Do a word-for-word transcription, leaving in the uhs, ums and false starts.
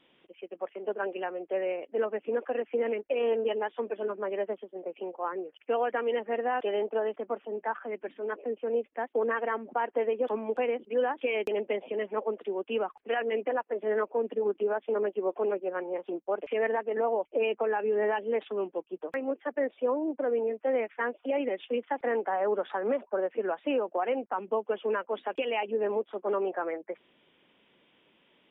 el siete por ciento tranquilamente de, de los vecinos que residen en, en viviendas son personas mayores de sesenta y cinco años. Luego también es verdad que dentro de ese porcentaje de personas pensionistas, una gran parte de ellos son mujeres viudas que tienen pensiones no contributivas. Realmente las pensiones no contributivas, si no me equivoco, no llegan ni a ese importe. Sí es verdad que luego eh, con la viudedad le sube un poquito. Hay mucha pensión proveniente de Francia y de Suiza, treinta euros al mes, por decirlo así, o cuarenta. Tampoco es una cosa que le ayude mucho económicamente.